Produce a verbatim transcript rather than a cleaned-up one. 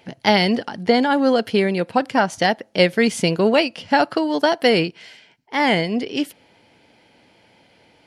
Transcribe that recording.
And then I will appear in your podcast app every single week. How cool will that be? And if